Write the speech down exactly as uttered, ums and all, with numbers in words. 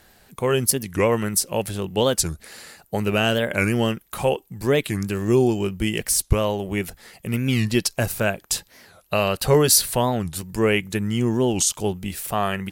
According to the government's official bulletin on the matter, anyone caught breaking the rule will be expelled with an immediate effect. Uh, tourists found to break the new rules could be fined